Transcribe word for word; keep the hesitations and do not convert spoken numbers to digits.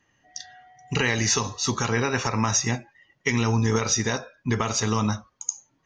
Realizó su carrera de farmacia en la Universidad de Barcelona.